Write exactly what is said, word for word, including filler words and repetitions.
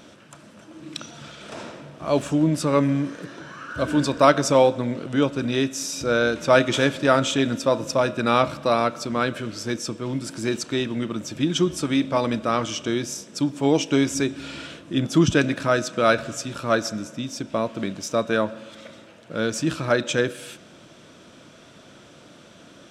Auf, unserem, auf unserer Tagesordnung würden jetzt äh, zwei Geschäfte anstehen, und zwar der zweite Nachtrag zum Einführungsgesetz zur Bundesgesetzgebung über den Zivilschutz sowie parlamentarische Stöße, zu Vorstöße im Zuständigkeitsbereich des Sicherheits- und Justizdepartements. Da der äh, Sicherheitschef